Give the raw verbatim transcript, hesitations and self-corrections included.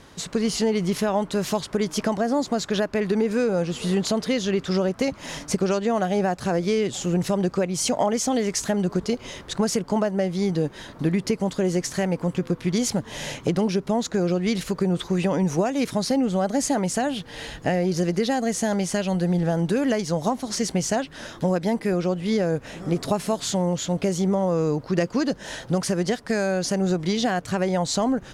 Se positionner les différentes forces politiques en présence, moi ce que j'appelle de mes voeux, je suis une centriste, je l'ai toujours été, c'est qu'aujourd'hui on arrive à travailler sous une forme de coalition en laissant les extrêmes de côté, puisque moi c'est le combat de ma vie de, de lutter contre les extrêmes et contre le populisme, et donc je pense qu'aujourd'hui il faut que nous trouvions une voie. Les Français nous ont adressé un message, euh, ils avaient déjà adressé un message en deux mille vingt-deux, là ils ont renforcé ce message, on voit bien qu'aujourd'hui euh, les trois forces sont, sont quasiment euh, au coude à coude, donc ça veut dire que ça nous oblige à travailler ensemble